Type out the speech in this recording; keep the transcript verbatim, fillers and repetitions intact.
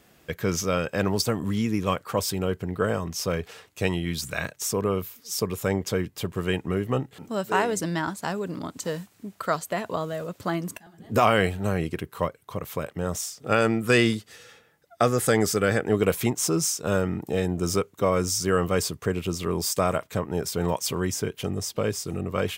because uh, animals don't really like crossing open ground. So can you use that sort of sort of thing to, to prevent movement? Well, if I was a mouse, I wouldn't want to cross that while there were planes coming in. No, no, you get a quite quite a flat mouse. Um, the other things that are happening, we've got fences, um, and the Zip guys, Zero Invasive Predators, are a little startup company that's doing lots of research in this space and innovation.